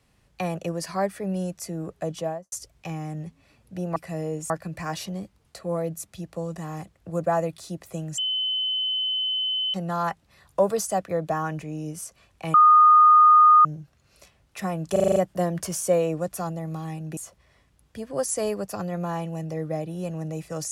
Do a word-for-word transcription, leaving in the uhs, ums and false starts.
And it was hard for me to adjust and be more, because more compassionate towards people that would rather keep things. Cannot overstep your boundaries and try and get them to say what's on their mind. Because people will say what's on their mind when they're ready and when they feel safe.